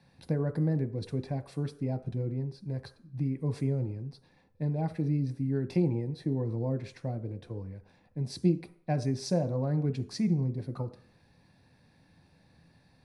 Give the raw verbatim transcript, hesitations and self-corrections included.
What they recommended was to attack first the Apododians, next the Ophionians, and after these the Eurytanians, who are the largest tribe in Aetolia, and speak, as is said, a language exceedingly difficult